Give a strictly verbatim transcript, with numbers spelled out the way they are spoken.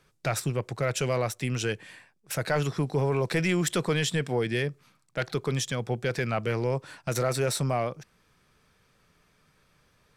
tá služba pokračovala s tým, že sa každú chvíľku hovorilo, kedy už to konečne pôjde, tak to konečne o pol piatej nabehlo a zrazu ja som mal